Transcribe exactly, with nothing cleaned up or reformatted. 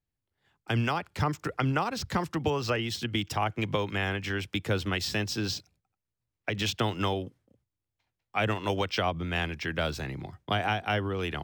I'm not comfort- I'm not as comfortable as I used to be talking about managers because my senses, I just don't know. I don't know what job a manager does anymore. I, I, I really don't.